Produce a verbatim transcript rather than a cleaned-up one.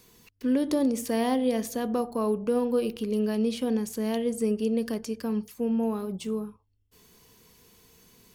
Pluto ni sayari ya saba kwa udongo ikilinganishwa na sayari zingine katika mfumo wa jua.